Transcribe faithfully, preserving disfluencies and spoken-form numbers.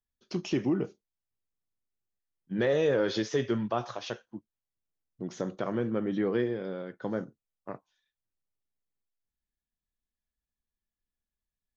toutes les boules, mais euh, j'essaye de me battre à chaque coup. Donc ça me permet de m'améliorer euh, quand même. Voilà.